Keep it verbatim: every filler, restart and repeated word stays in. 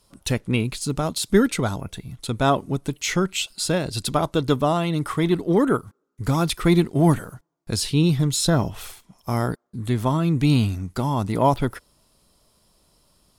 technique. It's about spirituality. It's about what the church says. It's about the divine and created order, God's created order, as He Himself, our divine being, God, the author of